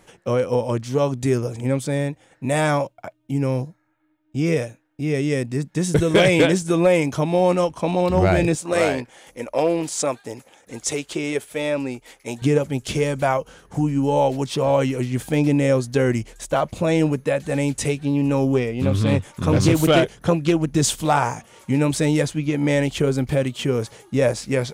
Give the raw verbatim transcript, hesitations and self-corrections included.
or, or, or drug dealer. You know what I'm saying? Now, you know, yeah, yeah, yeah. This this is the lane. This is the lane. Come on up, come on over right, in this lane right. and own something and take care of your family and get up and care about who you are, what you are. Your, your fingernails dirty. Stop playing with that. That ain't taking you nowhere. You know mm-hmm. what I'm saying? Come That's get with it. Come get with this fly. You know what I'm saying? Yes, we get manicures and pedicures. Yes, yes.